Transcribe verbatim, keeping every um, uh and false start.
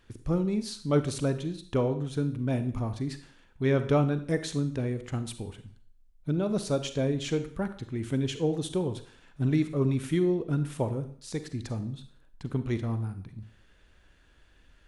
With ponies, motor sledges, dogs and men parties, we have done an excellent day of transporting. Another such day should practically finish all the stores and leave only fuel and fodder, sixty tons, to complete our landing.